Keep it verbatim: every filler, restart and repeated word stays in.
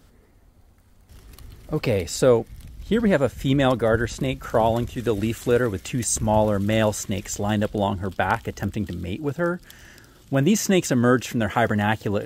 Okay, so here we have a female garter snake crawling through the leaf litter with two smaller male snakes lined up along her back attempting to mate with her. When these snakes emerge from their hibernacula